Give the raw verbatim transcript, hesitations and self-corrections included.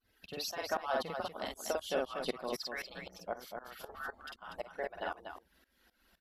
Your psychological and sociological screenings are performed on the criminal